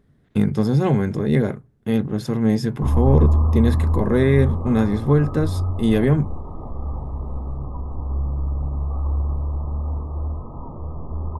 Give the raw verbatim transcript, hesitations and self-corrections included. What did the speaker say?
Y entonces al momento de llegar, el profesor me dice, por favor, tienes que correr unas diez vueltas y había un